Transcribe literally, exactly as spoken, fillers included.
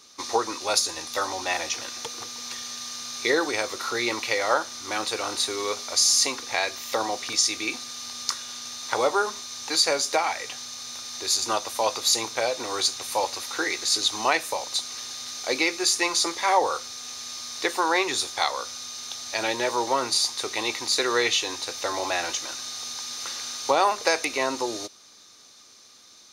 Important lesson in thermal management. Here we have a Cree M K R mounted onto a SyncPad thermal P C B. However, this has died. This is not the fault of SyncPad, nor is it the fault of Cree. This is my fault. I gave this thing some power, different ranges of power, and I never once took any consideration to thermal management. Well, that began the